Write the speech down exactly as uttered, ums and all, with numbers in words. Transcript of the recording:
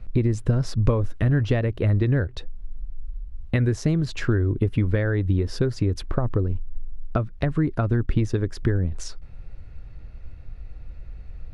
It is thus both energetic and inert. And the same is true, if you vary the associates properly, of every other piece of experience.